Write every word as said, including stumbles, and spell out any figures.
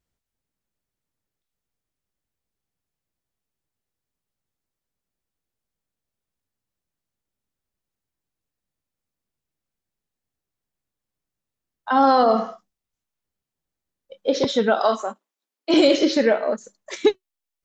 اه، ايش ايش الرقاصة. ايش ايش الرقاصة.